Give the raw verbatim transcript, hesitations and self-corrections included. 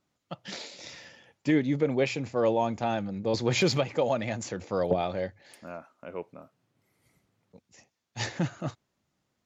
Dude, you've been wishing for a long time, and those wishes might go unanswered for a while here. Yeah, I hope not.